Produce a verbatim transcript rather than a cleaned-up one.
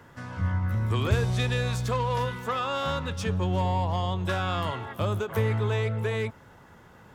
The legend is told from the Chippewa on down of the big lake they